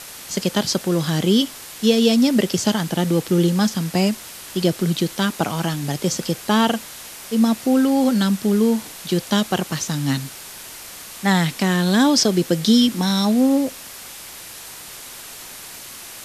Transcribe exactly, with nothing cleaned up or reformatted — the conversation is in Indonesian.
sekitar sepuluh hari, biayanya berkisar antara dua puluh lima sampai tiga puluh juta per orang, berarti sekitar lima puluh sampai enam puluh juta per pasangan. Nah, kalau Sobi Pegi mau